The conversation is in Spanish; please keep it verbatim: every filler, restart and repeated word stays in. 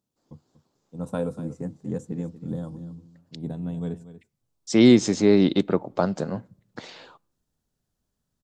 y no sabe lo suficiente, ya sería un problema muy, muy grande, me parece. Sí, sí, sí, y, y preocupante, ¿no?